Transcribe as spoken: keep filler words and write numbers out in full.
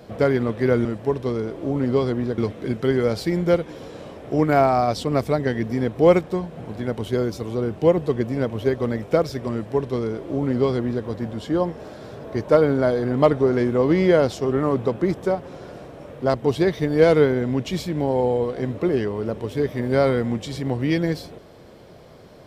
En lo que era el puerto de uno y dos de Villa, el predio de Ascinder, una zona franca que tiene puerto, o tiene la posibilidad de desarrollar el puerto, que tiene la posibilidad de conectarse con el puerto de uno y dos de Villa Constitución, que está en, la, en el marco de la hidrovía, sobre una autopista, la posibilidad de generar muchísimo empleo, la posibilidad de generar muchísimos bienes.